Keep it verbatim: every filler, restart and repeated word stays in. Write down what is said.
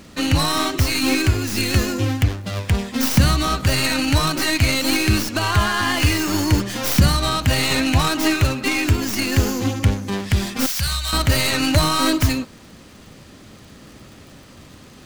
Want to use you. Some of them want to get used by you. Some of them want to abuse you. Some of them want to